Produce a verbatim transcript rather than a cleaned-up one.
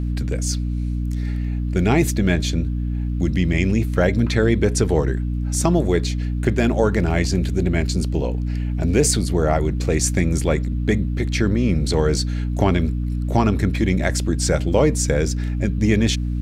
to this. The ninth dimension would be mainly fragmentary bits of order, some of which could then organize into the dimensions below. And this was where I would place things like big picture memes, or as quantum, quantum computing expert Seth Lloyd says, the initial